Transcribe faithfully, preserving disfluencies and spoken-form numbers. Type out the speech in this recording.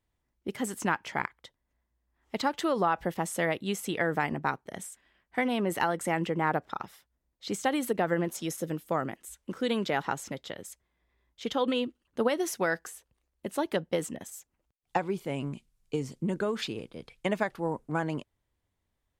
because it's not tracked. I talked to a law professor at U C Irvine about this. Her name is Alexandra Nadapoff. She studies the government's use of informants, including jailhouse snitches. She told me, the way this works, it's like a business. Everything is negotiated. In effect, we're running